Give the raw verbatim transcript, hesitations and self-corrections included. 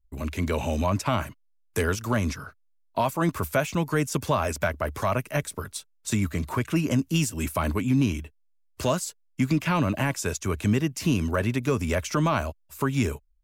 everyone can go home on time. There's Grainger, offering professional-grade supplies backed by product experts so you can quickly and easily find what you need. Plus, you can count on access to a committed team ready to go the extra mile for you.